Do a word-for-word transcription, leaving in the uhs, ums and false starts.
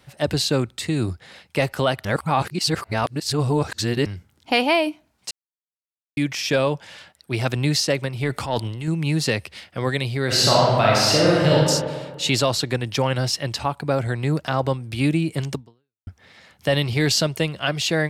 Episode two. Get collector Hey, hey. Huge show. We have a new segment here called New Music, and we're going to hear a song by Sarah Hiltz. She's also going to join us and talk about her new album, Beauty in the Blue. Then in Here's Something, I'm sharing